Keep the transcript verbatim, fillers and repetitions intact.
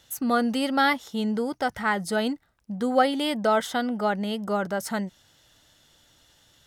यस मन्दिरमा हिन्दु तथा जैन दुवैले दर्शन गर्ने गर्दछन्।